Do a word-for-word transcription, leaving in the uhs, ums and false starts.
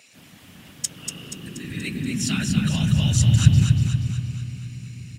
It's size of golf ball sometimes.